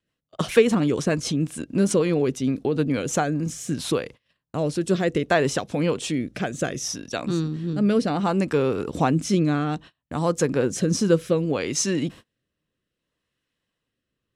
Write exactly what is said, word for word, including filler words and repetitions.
非常友善亲子。那时候因为我已经我的女儿三四岁，然后所以就还得带着小朋友去看赛事这样子。嗯嗯，那没有想到他那个环境啊，然后整个城市的氛围是一